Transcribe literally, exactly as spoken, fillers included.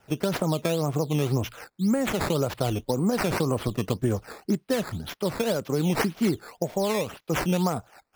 Ειδικά σταματάει ο ανθρώπινος νους. Μέσα σε όλα αυτά λοιπόν, μέσα σε όλο αυτό το τοπίο, οι τέχνες, το θέατρο, η μουσική, ο χορός, το σινεμά,